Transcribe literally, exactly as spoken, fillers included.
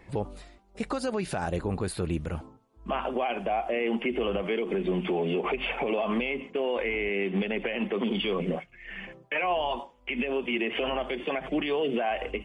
Che cosa vuoi fare con questo libro? Ma guarda, è un titolo davvero presuntuoso, questo lo ammetto e me ne pento ogni giorno. Però, che devo dire, sono una persona curiosa e